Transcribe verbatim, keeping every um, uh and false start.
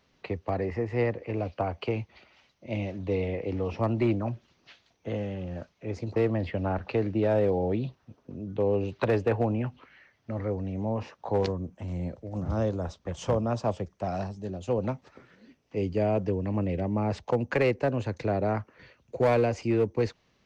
que parece ser el ataque eh, del oso andino. Eh, es importante mencionar que el día de hoy, dos, tres de junio, nos reunimos con eh, una de las personas afectadas de la zona. Ella de una manera más concreta nos aclara cuál ha sido pues